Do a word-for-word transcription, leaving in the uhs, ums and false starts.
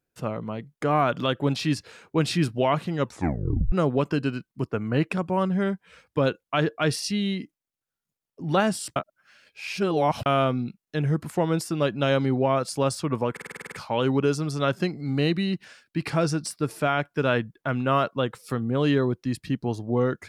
her. My God, like when she's when she's walking up through, I don't know what they did with the makeup on her, but I I see less um in her performance than like Naomi Watts, less sort of like Hollywoodisms, and I think maybe because it's the fact that I am not like familiar with these people's work